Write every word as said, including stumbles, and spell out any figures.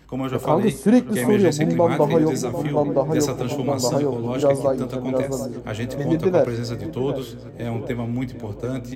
Como eu já falei, que a emergência climática e o desafio dessa transformação ecológica que tanto acontece. A gente conta com a presença de todos, é um tema muito importante